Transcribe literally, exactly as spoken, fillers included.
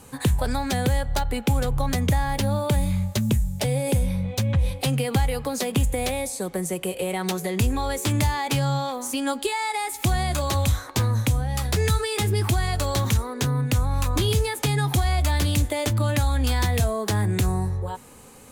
Cuando me ve papi puro comentario, eh, eh. ¿En qué barrio conseguiste eso? Pensé que éramos del mismo vecindario. Si no quieres fuego, no mires mi juego. Niñas que no juegan, Intercolonia lo ganó.